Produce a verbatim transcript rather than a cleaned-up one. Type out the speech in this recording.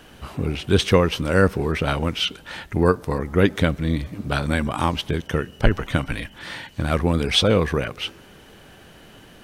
was discharged from the Air Force, I went to work for a great company by the name of Olmsted Kirk Paper Company, and I was one of their sales reps.